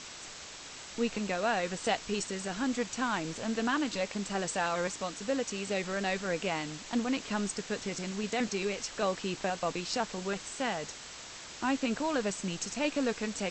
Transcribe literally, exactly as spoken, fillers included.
We can go over set pieces a hundred times and the manager can tell us our responsibilities over and over again, and when it comes to put it in we don't do it, goalkeeper Bobby Shuttleworth said. I think all of us need to take a look and take